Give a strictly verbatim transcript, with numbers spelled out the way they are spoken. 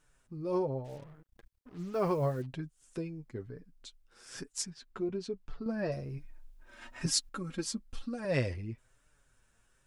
Lord, Lord, to think of it. It's as good as a play. As good as a play.